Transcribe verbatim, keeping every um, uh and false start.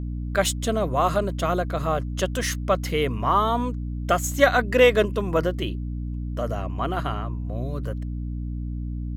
कश्चन वाहनचालकः चतुष्पथे मां तस्य अग्रे गन्तुं वदति तदा मनः मोदते।